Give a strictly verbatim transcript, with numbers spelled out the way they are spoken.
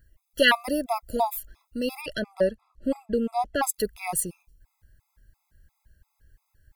ਕੈਮਰੇ ਦਾ ਖੌਫ ਮੇਰੇ ਅੰਦਰ ਹੁਣ ਡੂੰਘਾ ਧੱਸ ਚੁੱਕਿਆ ਸੀ।